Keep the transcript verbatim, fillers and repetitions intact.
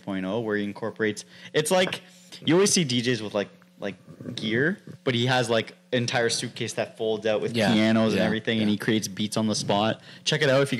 point oh where he incorporates. It's like you always see D Js with like like gear, but he has like an entire suitcase that folds out with yeah. pianos yeah. and everything, yeah. and he creates beats on the spot. Check it out if you